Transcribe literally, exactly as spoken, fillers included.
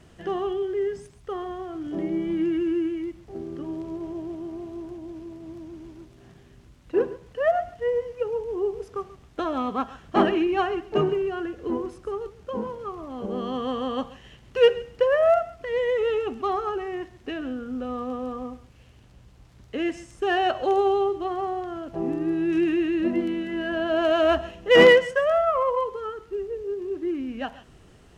Ai ai, tuli oli uskottava. Tyttö ei valehtella. Esse ovat hyviä, esse ovat hyviä.